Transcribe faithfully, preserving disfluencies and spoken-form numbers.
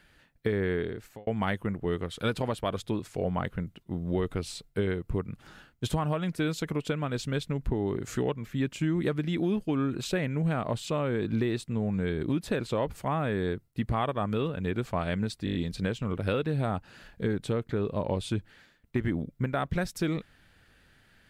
øh, for migrant workers. Eller jeg tror faktisk bare, der stod for migrant workers øh, på den. Hvis du har en holdning til det, så kan du sende mig en sms nu på fjorten fireogtyve. Jeg vil lige udrulle sagen nu her, og så øh, læse nogle øh, udtalelser op fra øh, de parter, der er med. Annette fra Amnesty International, der havde det her øh, tørklæde, og også D B U. Men der er plads til